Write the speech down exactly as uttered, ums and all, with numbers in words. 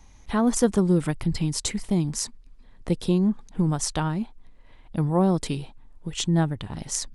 Palace of the Louvre contains two things: the king, who must die, and royalty, which never dies.